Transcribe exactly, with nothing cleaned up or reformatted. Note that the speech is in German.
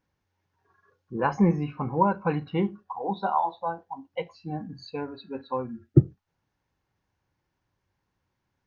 Lassen Sie sich von hoher Qualität, großer Auswahl und exzellentem Service überzeugen.